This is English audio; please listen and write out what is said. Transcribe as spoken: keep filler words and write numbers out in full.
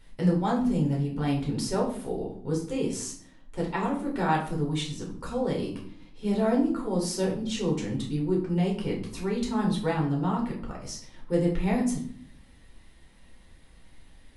And the one thing that he blamed himself for was this, that out of regard for the wishes of a colleague, he had only caused certain children to be whipped naked three times round the marketplace, where their parents had